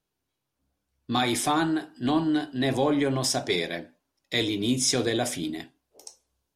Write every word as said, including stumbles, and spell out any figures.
Ma i fan non ne vogliono sapere, è l'inizio della fine.